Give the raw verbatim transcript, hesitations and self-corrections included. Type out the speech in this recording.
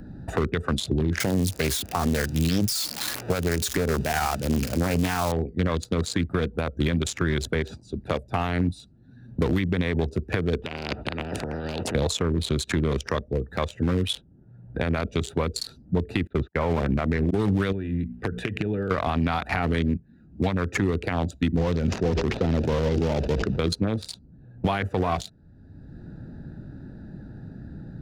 for different solutions based upon their needs, whether it's good or bad. And, and right now, you know, it's no secret that the industry is facing some tough times, but we've been able to pivot that and offer our L T L services to those truckload customers. And that's just what's what keeps us going. I mean, we're really particular on not having one or two accounts be more than four percent of our overall book of business. My philosophy